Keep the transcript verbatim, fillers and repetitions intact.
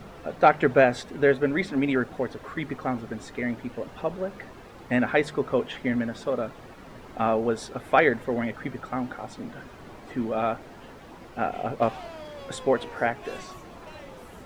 Uh, Doctor Best, there's been recent media reports of creepy clowns have been scaring people in public, and a high school coach here in Minnesota uh, was uh, fired for wearing a creepy clown costume to, to uh, uh, a, a sports practice.